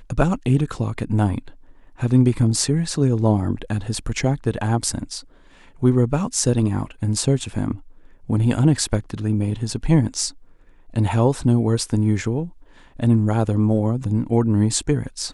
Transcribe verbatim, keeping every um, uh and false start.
About eight o'clock at night, having become seriously alarmed at his protracted absence, we were about setting out in search of him, when he unexpectedly made his appearance, in health no worse than usual, and in rather more than ordinary spirits.